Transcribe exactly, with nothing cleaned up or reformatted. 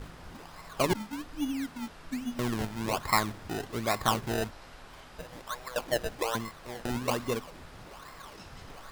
What time in that time period? You might get a